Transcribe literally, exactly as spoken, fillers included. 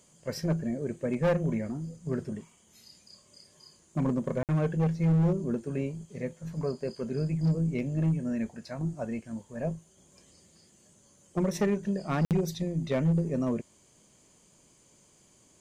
പ്രശ്നത്തിന് ഒരു പരിഹാരം കൂടിയാണ് വെളുത്തുള്ളി. നമ്മളിന്ന് പ്രധാനമായിട്ടും ചർച്ച ചെയ്യുന്നത് വെളുത്തുള്ളി രക്തസമ്മർദ്ദത്തെ പ്രതിരോധിക്കുന്നത് എങ്ങനെ എന്നതിനെ കുറിച്ചാണ്. അതിലേക്ക് നമുക്ക് വരാം. നമ്മുടെ ശരീരത്തിൽ ആൻറ്റിയോക്സിഡന്റ് രണ്ട് എന്ന ഒരു